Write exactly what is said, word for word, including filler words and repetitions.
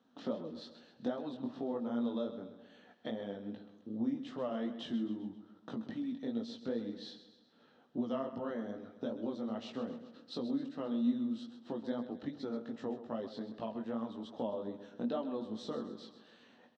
fellas. That was before nine eleven, and we tried to compete in a space with our brand that wasn't our strength. So we were trying to use, for example, Pizza Hut controlled pricing, Papa John's was quality, and Domino's was service.